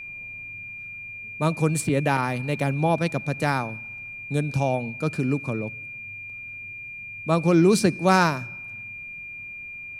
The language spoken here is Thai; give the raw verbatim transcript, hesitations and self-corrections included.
บางคนเสียดายในการมอบให้กับพระเจ้าเงินทองก็คือรูปเคารพบางคนรู้สึกว่า